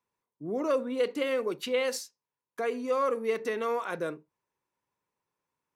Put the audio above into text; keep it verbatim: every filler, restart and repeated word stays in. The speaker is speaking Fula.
wuro wi'etengo Thiès, Kayor wi'eteno Adane.